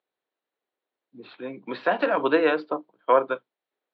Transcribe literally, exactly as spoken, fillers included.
مش لينك مش ساعة العبودية يا اسطى الحوار ده.